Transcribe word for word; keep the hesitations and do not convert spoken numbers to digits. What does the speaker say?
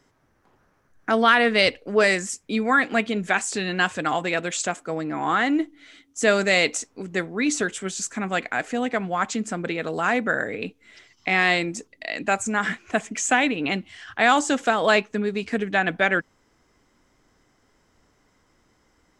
a lot of it was you weren't like invested enough in all the other stuff going on, so that the research was just kind of like, I feel like I'm watching somebody at a library, and that's not, that's exciting. And I also felt like the movie could have done a better